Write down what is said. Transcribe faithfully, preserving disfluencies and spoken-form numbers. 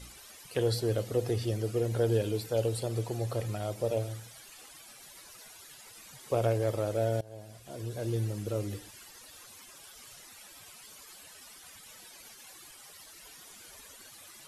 que lo estuviera protegiendo, pero en realidad lo estaba usando como carnada para, para agarrar a, al, al innombrable.